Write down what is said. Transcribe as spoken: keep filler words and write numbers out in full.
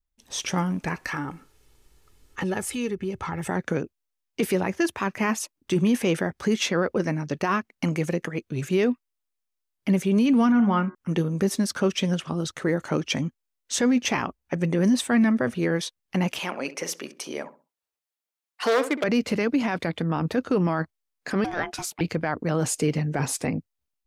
strong dot com. I'd love for you to be a part of our group. If you like this podcast, do me a favor, please share it with another doc and give it a great review. And if you need one-on-one, I'm doing business coaching as well as career coaching. So reach out. I've been doing this for a number of years, and I can't wait to speak to you. Hello, everybody. Today we have Doctor Mamta Kumar coming on to speak about real estate investing.